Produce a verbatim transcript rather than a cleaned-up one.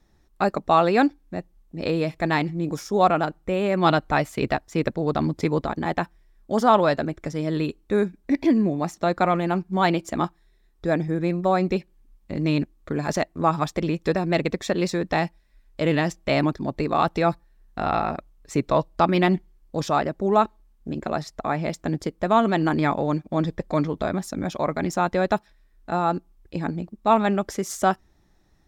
aika paljon. Me, me ei ehkä näin niin kuin suorana teemana tai siitä, siitä puhuta, mutta sivutaan näitä osa-alueita, mitkä siihen liittyy. Muun muassa toi Karoliinan mainitsema työn hyvinvointi, niin kyllähän se vahvasti liittyy tähän merkityksellisyyteen. Erilaiset teemat, motivaatio, ää, sitouttaminen, osaajapula, minkälaisista aiheista nyt sitten valmennan ja olen, olen sitten konsultoimassa myös organisaatioita ää, ihan niin kuin valmennuksissa.